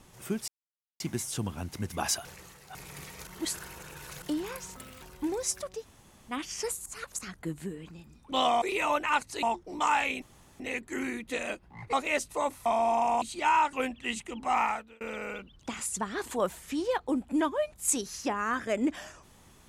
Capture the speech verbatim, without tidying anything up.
Füllt sie bis zum Rand mit Wasser. Erst musst du dich nasche Safsa gewöhnen. Oh, vierundachtzig, oh, meine Güte. Doch erst vor fünf Jahren gründlich gebadet. Das war vor vierundneunzig Jahren.